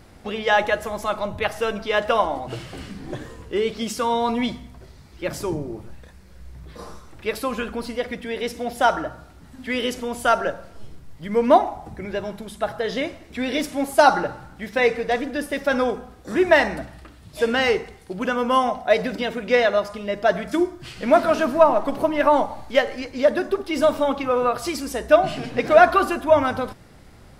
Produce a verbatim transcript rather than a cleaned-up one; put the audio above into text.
Il y a quatre cent cinquante personnes qui attendent et qui s'ennuient. Pierre Sauve. Pierre Sauve, je considère que tu es responsable. Tu es responsable du moment que nous avons tous partagé. Tu es responsable du fait que David de Stefano lui-même se met au bout d'un moment à devenir vulgaire lorsqu'il n'est pas du tout. Et moi, quand je vois qu'au premier rang, il y a, il y a deux tout petits enfants qui doivent avoir six ou sept ans et qu'à cause de toi, on entend